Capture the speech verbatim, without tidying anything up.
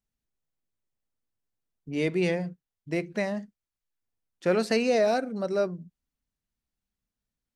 ये भी है, देखते हैं। चलो सही है यार, मतलब